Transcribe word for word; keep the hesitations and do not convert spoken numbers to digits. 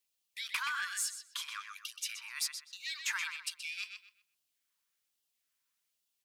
Because, Kiyomi continues, you trained today.